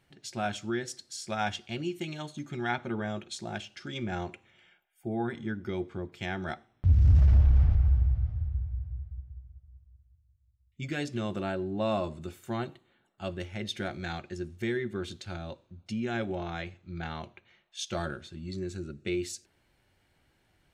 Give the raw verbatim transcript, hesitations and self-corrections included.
slash wrist slash anything else you can wrap it around slash tree mount for your GoPro camera. You guys know that I love the front of the head strap mount as a very versatile D I Y mount starter. So using this as a base.